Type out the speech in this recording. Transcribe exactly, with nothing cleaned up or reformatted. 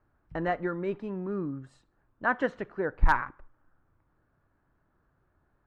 and that you're making moves not just to clear cap,